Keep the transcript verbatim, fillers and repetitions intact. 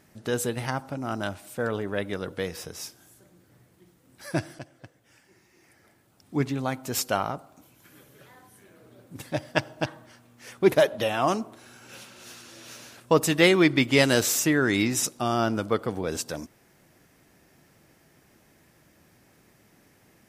Does it happen on a fairly regular basis? Would you like to stop? We got down. Well, today we begin a series on the Book of Wisdom.